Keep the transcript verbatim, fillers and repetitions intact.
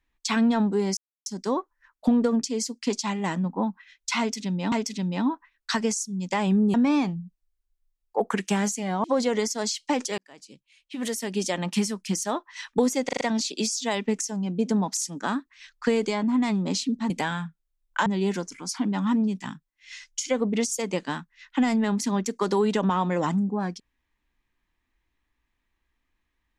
장년부에서도 공동체에 속해 잘 나누고 잘 들으며 잘 들으며 가겠습니다. 아멘. 꼭 그렇게 하세요. 십오 절에서 십팔 절까지 히브리서 기자는 계속해서 모세 당시 이스라엘 백성의 믿음 없음과 그에 대한 하나님의 심판이다. 안을 예로 들어 설명합니다. 출애굽 일 세대가 하나님의 음성을 듣고도 오히려 마음을 완고하게